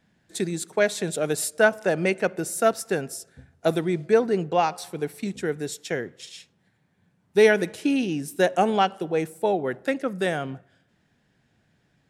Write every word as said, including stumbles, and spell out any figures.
to these questions are the stuff that make up the substance of the rebuilding blocks for the future of this church. They are the keys that unlock the way forward. Think of them